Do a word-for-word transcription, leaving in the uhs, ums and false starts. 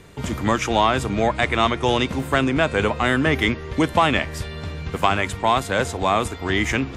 to commercialize a more economical and eco-friendly method of iron making with Finex. The Finex process allows the creation